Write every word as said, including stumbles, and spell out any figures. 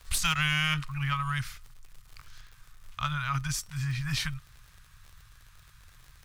I'm gonna go on the roof. I don't know. This this, this shouldn't.